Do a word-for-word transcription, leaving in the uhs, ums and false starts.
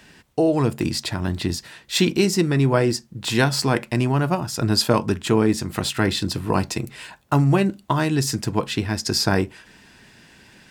all of these challenges, she is in many ways just like any one of us and has felt the joys and frustrations of writing. And when I listen to what she has to say,